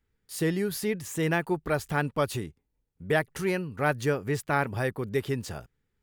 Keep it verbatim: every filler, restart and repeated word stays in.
Seleucid सेनाको प्रस्थानपछि Bactrian राज्य विस्तार भएको देखिन्छ।